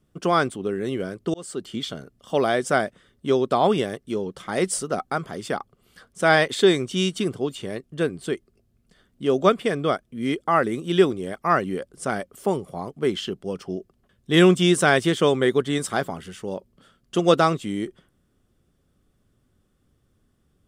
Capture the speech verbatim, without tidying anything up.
专案组的人员多次提审，后来在有导演有台词的安排下，在摄影机镜头前认罪。有关片段于二零一六年二月在凤凰卫视播出。林荣基在接受美国之音采访时说，中国当局